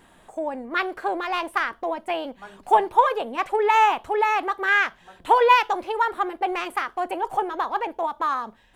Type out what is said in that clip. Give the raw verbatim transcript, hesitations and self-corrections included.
คุณมันคือแมลงสาบตัวจริงคุณพูดอย่างเงี้ยทุเรศทุเรศมากๆทุเรศตรงที่ว่าพอมันเป็นแมลงสาบตัวจริงแล้วคนมาบอกว่าเป็นตัวปลอม